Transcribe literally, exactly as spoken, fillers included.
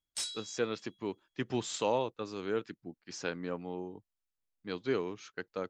as cenas tipo, tipo o Só, estás a ver? Tipo, que isso é mesmo. Meu Deus, o que é que está a